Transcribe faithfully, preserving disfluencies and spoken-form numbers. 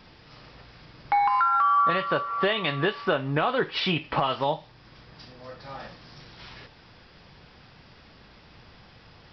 And it's a thing, and this is another cheap puzzle.